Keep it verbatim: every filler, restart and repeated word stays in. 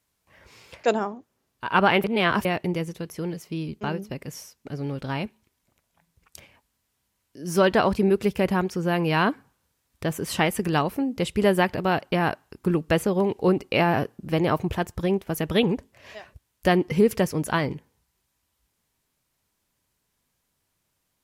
Genau. Aber ein Nerv, der in der Situation ist, wie Babelsberg mhm. ist, also null drei, sollte auch die Möglichkeit haben zu sagen, ja, das ist scheiße gelaufen. Der Spieler sagt aber, er gelobt Besserung und er, wenn er auf den Platz bringt, was er bringt, ja. dann hilft das uns allen.